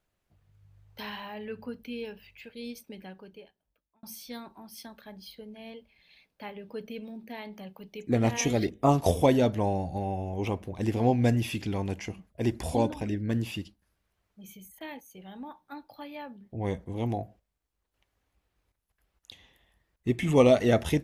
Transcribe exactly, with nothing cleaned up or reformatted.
T'as le côté euh, futuriste, mais t'as le côté ancien, ancien traditionnel. T'as le côté montagne, t'as le côté La nature, elle plage. est incroyable en, en- au Japon. Elle est vraiment magnifique, leur nature. Elle est propre, elle Non, est magnifique. mais c'est ça, c'est vraiment incroyable. Ouais, vraiment. Et puis voilà. Et après,